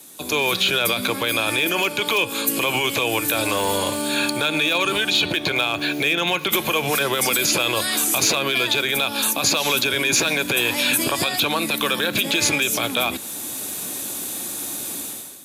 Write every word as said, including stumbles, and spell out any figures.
వచ్చిన రాకపోయినా నేను మట్టుకు ప్రభువుతో ఉంటాను. నన్ను ఎవరు విడిచిపెట్టినా నేను మట్టుకు ప్రభువునే వెంబడిస్తాను. అస్సామీలో జరిగిన అస్సాంలో జరిగిన ఈ సంగతి ప్రపంచమంతా కూడా వ్యాపించేసింది ఈ పాట.